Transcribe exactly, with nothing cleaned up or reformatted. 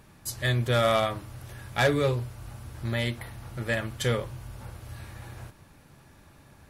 and uh, I will make them too.